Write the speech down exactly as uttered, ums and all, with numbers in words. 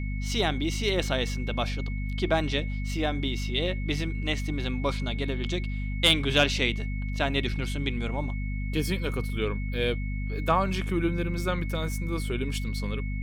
C N B C E sayesinde başladım ki bence C N B C E bizim neslimizin başına gelebilecek en güzel şeydi. Sen ne düşünürsün bilmiyorum ama. Kesinlikle katılıyorum. Ee, daha önceki bölümlerimizden bir tanesinde de söylemiştim sanırım.